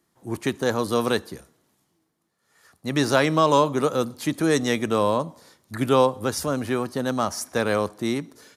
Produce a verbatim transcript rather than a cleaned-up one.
určitého zovretia. Mě by zajímalo, kdo, či tu je někdo, kdo ve svém životě nemá stereotyp,